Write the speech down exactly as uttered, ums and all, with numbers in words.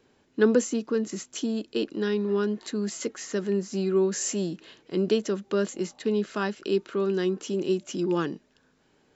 Number sequence IS T eight nine one two six seven Zero C and Date of birth IS twenty five April nineteen Eighty One